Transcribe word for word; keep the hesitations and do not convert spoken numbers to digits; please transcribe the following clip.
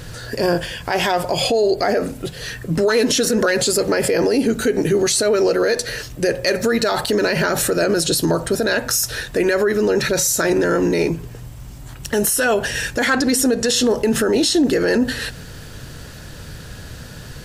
Uh, I have a whole, I have branches and branches of my family who couldn't, who were so illiterate that every document I have for them is just marked with an X. They never even learned how to sign their own name. And so there had to be some additional information given